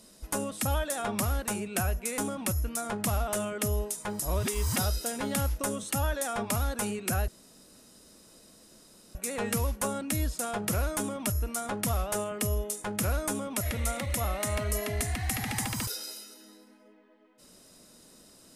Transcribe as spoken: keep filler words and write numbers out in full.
ओ साल्या मारी लागे में मत ना पाड़ो, होरी सातनिया तो साल्या मारी लागे जो बनी सा भ्रम मत ना पाड़ो, भ्रम मत ना पाड़ो।